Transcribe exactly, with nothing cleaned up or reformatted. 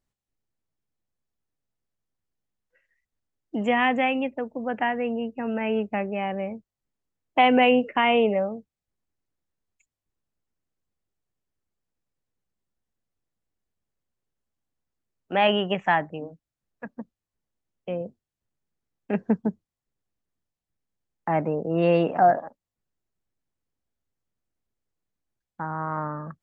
जहाँ जाएंगे सबको बता देंगे कि हम मैगी खा के आ रहे हैं, चाहे मैगी खाए ही ना हो। मैगी के साथ ही हो। ए, अरे ये और हाँ,